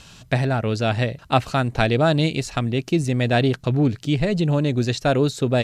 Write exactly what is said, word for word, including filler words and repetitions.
पहला रोज़ा है। अफगान तालिबान ने इस हमले की जिम्मेदारी कबूल की है, जिन्होंने गुज़श्ता रोज़ सुबह